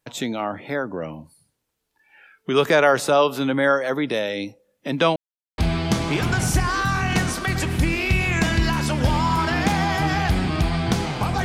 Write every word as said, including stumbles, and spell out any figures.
watching our hair grow. We look at ourselves in the mirror every day and don't. In the